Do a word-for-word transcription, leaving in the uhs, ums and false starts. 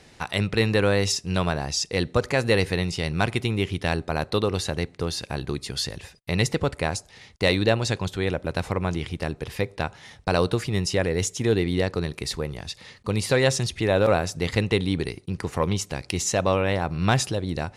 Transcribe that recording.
Emprendedores Nómadas, el podcast de referencia en marketing digital para todos los adeptos al do-it-yourself. En este podcast te ayudamos a construir la plataforma digital perfecta para autofinanciar el estilo de vida con el que sueñas, con historias inspiradoras de gente libre, inconformista, que saborea más la vida